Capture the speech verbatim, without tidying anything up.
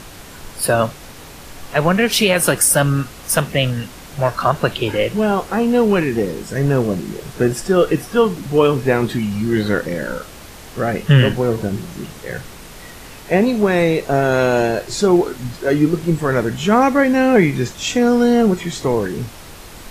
So, I wonder if she has, like, some something more complicated. Well, I know what it is. I know what it is. But it still, it still boils down to user error. Right. Hmm. It boils down to user error. Anyway, uh, so, are you looking for another job right now? Are you just chilling? What's your story?